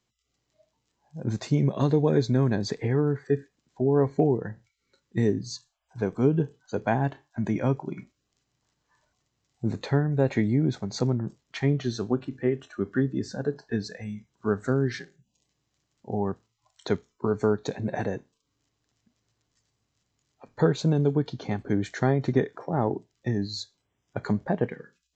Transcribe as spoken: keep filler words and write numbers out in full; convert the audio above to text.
The team, otherwise known as Error four oh four, is the good, the bad, and the ugly. The term that you use when someone changes a wiki page to a previous edit is a reversion, or to revert to an edit. A person in the wiki camp who's trying to get clout is a competitor.